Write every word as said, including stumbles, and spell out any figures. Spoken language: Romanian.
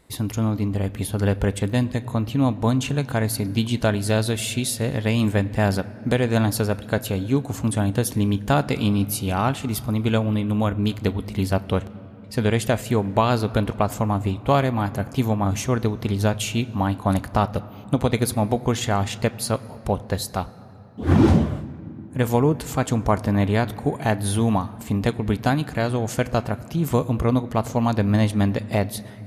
într-unul dintre episoadele precedente, continuă băncile care se digitalizează și se reinventează. B R D lansează aplicația You cu funcționalități limitate inițial și disponibile unui număr mic de utilizatori. Se dorește a fi o bază pentru platforma viitoare, mai atractivă, mai ușor de utilizat și mai conectată. Nu pot decât să mă bucur și aștept să o pot testa. Revolut face un parteneriat cu Adzuma. Fintech-ul britanic creează o ofertă atractivă împreună cu platforma de management de ads.